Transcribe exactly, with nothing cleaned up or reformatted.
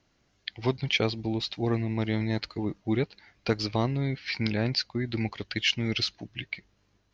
Водночас було створено маріонетковий уряд так званої Фінляндської Демократичної Республіки.